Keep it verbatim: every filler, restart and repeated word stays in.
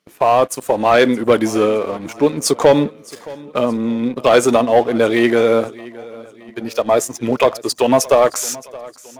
Gefahr zu vermeiden, über diese ähm, Stunden zu kommen. Ähm, reise dann auch in der Regel, bin ich da meistens montags bis donnerstags